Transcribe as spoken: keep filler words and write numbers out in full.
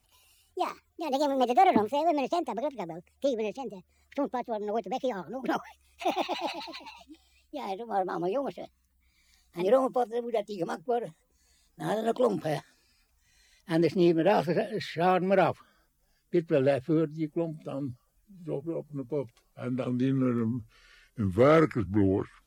Ja, ja, dan gaan we met de deur rond, we met de centen, begrijp je dat wel? Kijk, met de centen. Soms pas worden we nooit weggejaagd, ook nog. Ja, dat waren allemaal jongens. Hè. En die rommelpotten, hoe dat die gemaakt worden, dan hadden we een klomp. Hè. En dan sneeuwen we af, schaden we af. Dit wel even die klomp dan op, op een pot. En dan die er een, een varkensbloos.